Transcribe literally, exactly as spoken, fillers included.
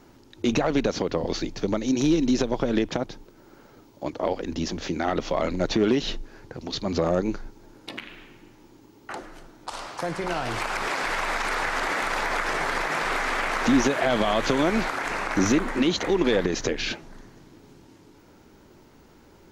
Egal wie das heute aussieht, wenn man ihn hier in dieser Woche erlebt hat und auch in diesem Finale vor allem natürlich, da muss man sagen, diese Erwartungen sind nicht unrealistisch.